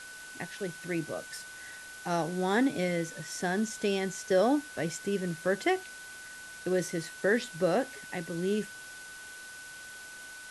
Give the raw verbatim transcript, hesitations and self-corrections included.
actually three books. Uh, one is Sun Stands Still by Steven Furtick. It was his first book, I believe,